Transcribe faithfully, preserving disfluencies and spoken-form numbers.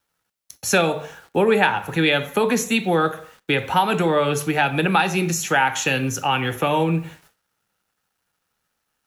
So what do we have? Okay, we have focused deep work. We have Pomodoros. We have minimizing distractions on your phone.